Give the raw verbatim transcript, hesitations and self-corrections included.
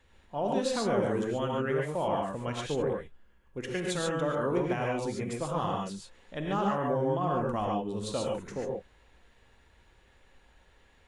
All this, however, is wandering afar from my story, which concerns our early battles against the Hans, and not our more modern problems of self-control.